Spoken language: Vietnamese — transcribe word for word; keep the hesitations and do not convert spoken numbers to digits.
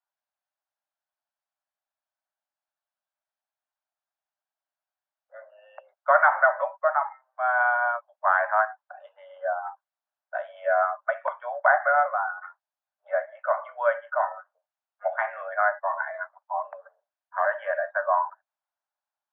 Có năm đồng đúc, có năm uh, một vài thôi. Tại thì uh, tại uh, mấy cô chú bác đó là giờ chỉ còn dưới quê chỉ còn một hai người thôi, còn lại là mọi người họ đã về lại Sài Gòn.